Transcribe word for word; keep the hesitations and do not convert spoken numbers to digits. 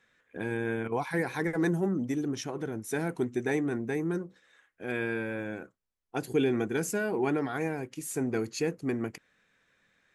أه وحاجة حاجة منهم دي اللي مش هقدر انساها. كنت دايما دايما أه ادخل المدرسة وانا معايا كيس سندوتشات من مكان